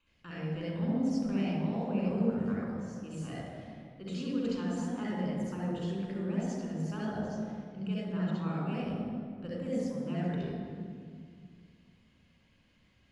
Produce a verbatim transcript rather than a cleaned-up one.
"I've been almost praying all the way over Freckles," he said, "that you would have some evidence by which we could arrest those fellows and get them out of our way, but this will never do."